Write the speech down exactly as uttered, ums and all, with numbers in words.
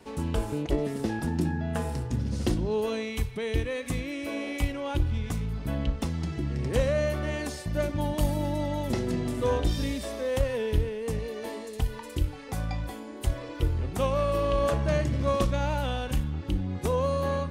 Soy peregrino aquí en este mundo triste. No tengo hogar